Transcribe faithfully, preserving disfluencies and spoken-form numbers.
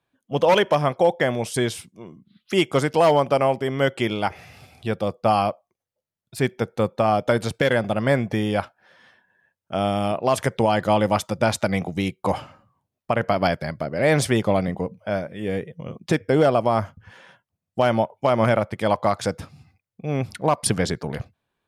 Mutta olipahan kokemus, siis viikko sitten lauantaina oltiin mökillä, ja tota, sitten, tota, tai itse asiassa perjantaina mentiin, ja ää, laskettu aika oli vasta tästä niin kuin viikko, pari päivää eteenpäin vielä, ensi viikolla, niin kuin, ää, sitten yöllä vaan vaimo, vaimo herätti kello kaksi, että mm, lapsivesi tuli.